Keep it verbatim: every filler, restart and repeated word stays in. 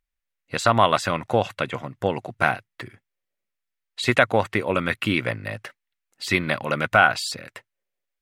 ja samalla se on kohta, johon polku päättyy. Sitä kohti olemme kiivenneet, sinne olemme päässeet.